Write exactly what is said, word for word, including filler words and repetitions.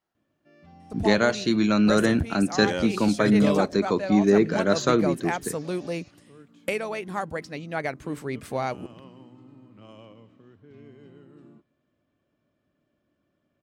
Gerra zibil ondoren antzerki konpainia bateko kideek arazoak dituzte. eight oh eight and Heartbreaks. Now, you know I got to proofread before I...